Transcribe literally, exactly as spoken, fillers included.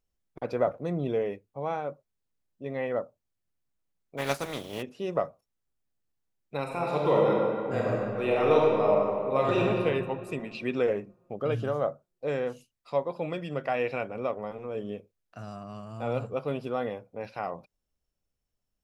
อาจจะแบบไม่มีเลยเพราะว่ายังไงแบบในรัศมีที่แบบนาซาเขาตรวจมาในแบบระยะโลกของเราอะเราก็ยังอ่าฮะไม่เคยพบสิ่งมีชีวิตเลยผมก็เลยคิดว่าแบบเออเขาก็คงไม่บินมาไกลขนาดนั้นหรอกมั้งอะไรอย่างเงี้ยอ๋ออ่าแล้วแล้วคุณคิดว่าไงในข่าว